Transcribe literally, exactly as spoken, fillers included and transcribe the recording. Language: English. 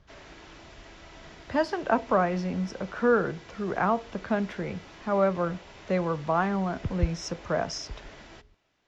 Peasant uprisings occurred throughout the country, however, they were violently suppressed.